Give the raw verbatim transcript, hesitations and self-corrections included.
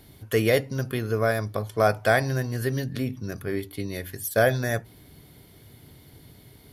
Настоятельно призываем посла Танина незамедлительно провести неофициальное